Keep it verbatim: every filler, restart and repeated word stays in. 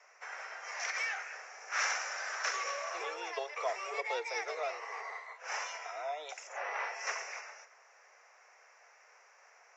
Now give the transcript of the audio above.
โดนกล่องระเบิดใส่ซะก่อน